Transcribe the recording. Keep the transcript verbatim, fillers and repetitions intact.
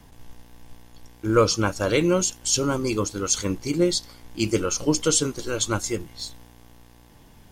Los nazarenos son amigos de los gentiles y de los justos entre las naciones.